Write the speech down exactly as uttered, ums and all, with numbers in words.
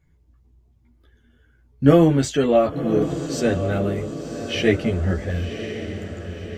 "No, Mister Lockwood," said Nelly, shaking her head.